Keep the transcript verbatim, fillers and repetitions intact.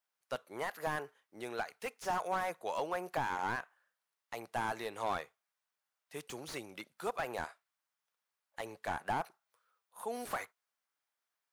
Tật nhát gan nhưng lại thích ra oai của ông anh cả. Anh ta liền hỏi: thế chúng rình định cướp anh à? Anh cả đáp: không phải